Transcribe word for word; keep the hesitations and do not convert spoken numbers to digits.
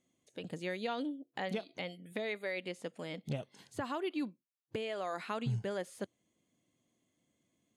because you're young and yep. and very, very disciplined. Yep. So how did you build or how do you build a